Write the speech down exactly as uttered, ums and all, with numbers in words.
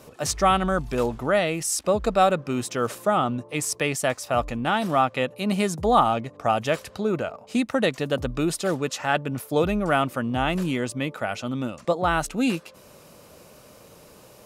Astronomer Bill Gray spoke about a booster from a SpaceX Falcon nine rocket in his blog, Project Pluto. He predicted that the booster, which had been floating around for nine years, may crash on the moon. But last week,